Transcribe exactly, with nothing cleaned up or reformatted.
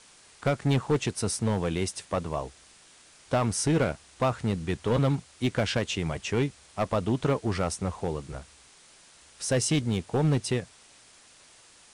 Как не хочется снова лезть в подвал. Там сыро, пахнет бетоном и кошачьей мочой, а под утро ужасно холодно. В соседней комнате